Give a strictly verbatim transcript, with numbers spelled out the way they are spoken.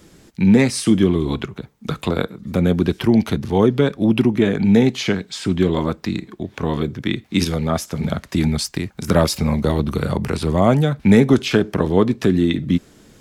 ne sudjeluju udruge. Dakle, da ne bude trunke dvojbe, udruge neće sudjelovati u provedbi izvan nastavne aktivnosti zdravstvenog odgoja i obrazovanja, nego će provoditelji biti